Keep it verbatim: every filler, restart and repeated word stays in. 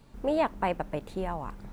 ไม่อยากไปแบบไปเที่ยวอ่ะ